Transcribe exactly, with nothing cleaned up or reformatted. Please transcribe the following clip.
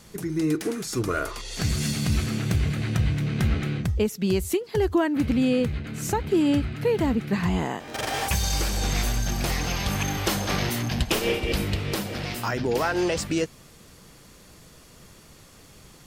උණුසුම S B S Sinhala ගුවන් විදුලියේ සතියේ ක්‍රීඩා විග්‍රහය. අයිබෝවන් S B S